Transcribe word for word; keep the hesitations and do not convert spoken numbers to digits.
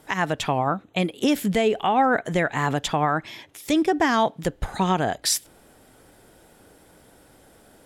avatar, and if they are their avatar, think about the products